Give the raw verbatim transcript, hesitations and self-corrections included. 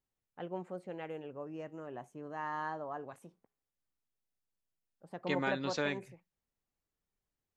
algún funcionario en el gobierno de la ciudad o algo así. O sea, Qué como mal, no saben qué. prepotencia.